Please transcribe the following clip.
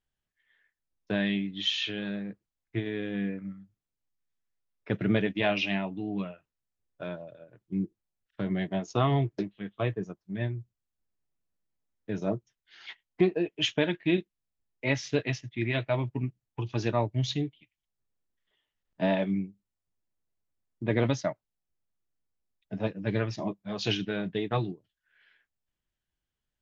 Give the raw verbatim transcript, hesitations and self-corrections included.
Tens eh, que, que a primeira viagem à Lua ah, foi uma invenção, que foi feita, exatamente. Exato. Que, eh, espera que essa, essa teoria acaba por, por fazer algum sentido. Ahm, da gravação. Da, da gravação, ou seja, da, da ida à Lua.